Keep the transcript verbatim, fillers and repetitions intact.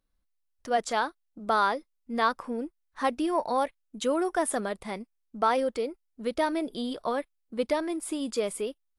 त्वचा, बाल, नाखून, हड्डियों और जोड़ों का समर्थन, बायोटिन, विटामिन ई और विटामिन सी जैसे